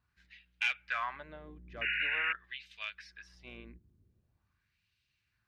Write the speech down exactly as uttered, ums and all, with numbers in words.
Abdominojugular reflux is seen